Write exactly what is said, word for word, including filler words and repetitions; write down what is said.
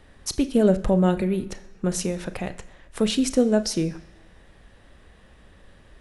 Speak ill of poor Marguerite, Monsieur Fouquet, for she still loves you.